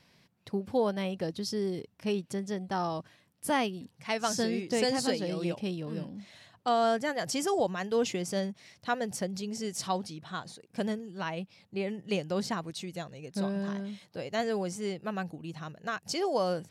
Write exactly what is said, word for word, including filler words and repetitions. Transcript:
突破那一个，就是可以真正到在开放水域、深水游泳也可以游泳。嗯呃，这样讲，其实我蛮多学生，他们曾经是超级怕水，可能来连脸都下不去这样的一个状态。嗯、对，但是我是慢慢鼓励他们。那其实我